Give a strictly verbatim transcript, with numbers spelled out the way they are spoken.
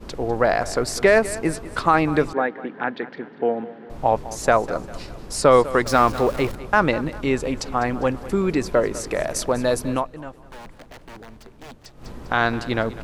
or rare. So scarce is kind of like the adjective form of seldom. So, for example, a famine is a time when food is very scarce, when there's not enough food for everyone to eat. And, you know,